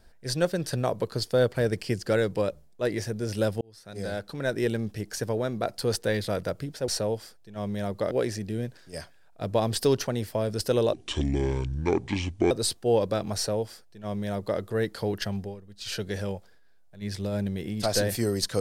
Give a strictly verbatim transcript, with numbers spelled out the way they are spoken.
It's nothing to not because fair play, the kids got it, but like you said, there's levels. And yeah. uh, coming at the Olympics, if I went back to a stage like that, people say self, you know what I mean? I've got, what is he doing? Yeah. Uh, but I'm still twenty-five. There's still a lot to learn, not just about the sport, about myself. You know what I mean? I've got a great coach on board, which is Sugar Hill, and he's learning me each Tyson day. Tyson Fury's coach.